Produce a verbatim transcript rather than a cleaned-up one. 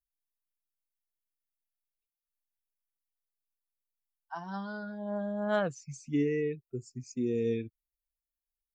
Ah, sí, cierto, sí, cierto.